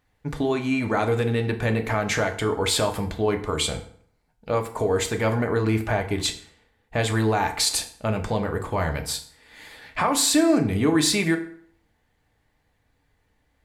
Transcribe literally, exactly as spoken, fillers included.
employee rather than an independent contractor or self-employed person. Of course, the government relief package has relaxed unemployment requirements. How soon you'll receive your